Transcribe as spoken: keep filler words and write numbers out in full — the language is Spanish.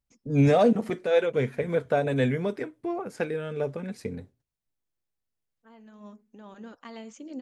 No, y no fuiste a ver Oppenheimer, estaban en el mismo tiempo, salieron las dos en el cine. Ah, no, no, no, a la de cine